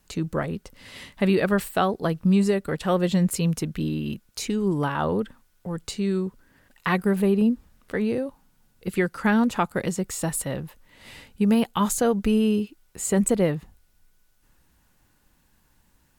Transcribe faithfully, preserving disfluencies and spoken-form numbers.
too bright? Have you ever felt like music or television seemed to be too loud or too aggravating for you? If your crown chakra is excessive, you may also be sensitive.